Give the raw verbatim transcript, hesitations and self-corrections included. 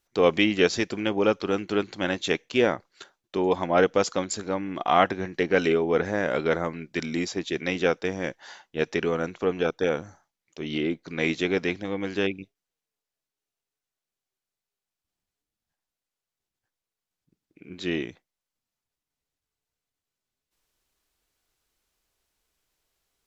तो अभी जैसे ही तुमने बोला तुरंत तुरंत मैंने चेक किया, तो हमारे पास कम से कम आठ घंटे का लेओवर है अगर हम दिल्ली से चेन्नई जाते हैं या तिरुवनंतपुरम जाते हैं। तो ये एक नई जगह देखने को मिल जाएगी। जी।